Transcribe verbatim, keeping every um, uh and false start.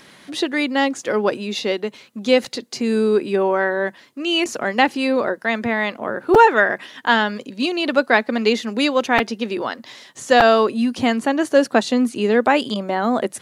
you should read next, or what you should gift to your niece or nephew or grandparent or whoever. Um, if you need a book recommendation, we will try to give you one. So you can send us those questions either by email. It's